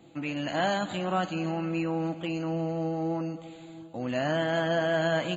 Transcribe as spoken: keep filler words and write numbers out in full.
بالآخرة هم يوقنون أولئك